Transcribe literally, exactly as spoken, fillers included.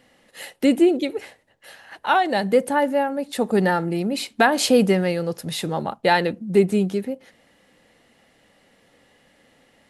Dediğin gibi aynen detay vermek çok önemliymiş. Ben şey demeyi unutmuşum ama yani dediğin gibi